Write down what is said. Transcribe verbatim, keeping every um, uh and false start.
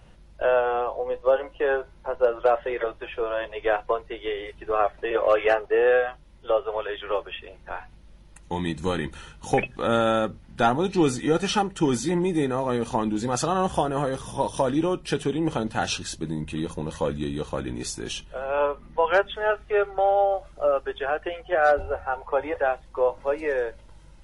امیدواریم که پس از رفع ایرادات شورای نگهبان طی یکی دو هفته آینده لازم الاجرا بشه این طرح. امیدواریم. خب در مورد جزئیاتش هم توضیح میدین آقای خاندوزی؟ مثلا الان خانه های خالی رو چطوری میخواین تشخیص بدین که یه خونه خالیه یا خالی نیستش؟ واقعیتش این است که ما به جهت اینکه از همکاری دستگاه های